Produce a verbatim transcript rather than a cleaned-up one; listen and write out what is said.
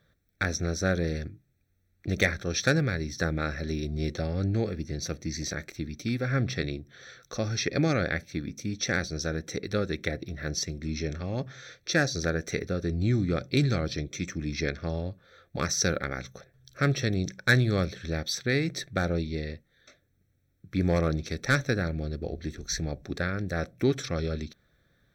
از نظر نگه داشتن مریض در مرحله ندا، no evidence of disease activity و همچنین کاهش ام آر آی activity چه از نظر تعداد gut enhancing lesion ها چه از نظر تعداد new یا enlarging تی تو lesion ها مؤثر عمل کنه. همچنین annual relapse rate برای بیمارانی که تحت درمان با اوبلیتوکسیماب بودن در دو ترایالی